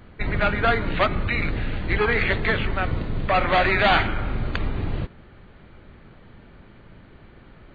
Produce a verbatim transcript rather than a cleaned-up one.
Criminalidad infantil, y le dije que es una barbaridad.